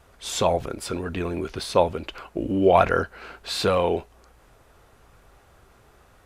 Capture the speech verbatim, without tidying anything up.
solvents, and we're dealing with the solvent water. So